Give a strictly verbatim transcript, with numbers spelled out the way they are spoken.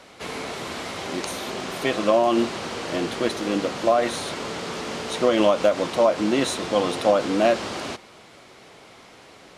It's fitted on and twisted into place. Screwing like that will tighten this as well as tighten that.